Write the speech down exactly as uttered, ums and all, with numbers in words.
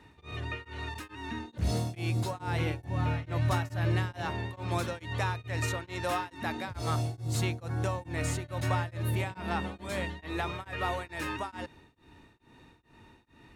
Be quiet, no pasa nada. Cómodo y táctil, sonido alta gama. Sigo Doughness, sigo Balenciaga. En la Malva o en el Pal.